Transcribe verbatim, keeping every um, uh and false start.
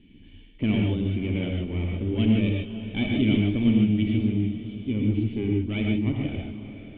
can all work together after a while. And one that, I, you know, someone recently, you know, listened to Rising podcast.